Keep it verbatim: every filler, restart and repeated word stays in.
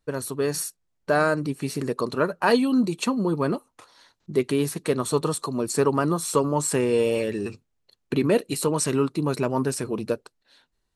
pero a su vez tan difícil de controlar. Hay un dicho muy bueno de que dice que nosotros como el ser humano somos el primer y somos el último eslabón de seguridad.